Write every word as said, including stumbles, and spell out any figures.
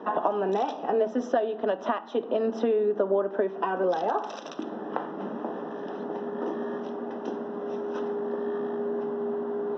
On the neck, and this is so you can attach it into the waterproof outer layer.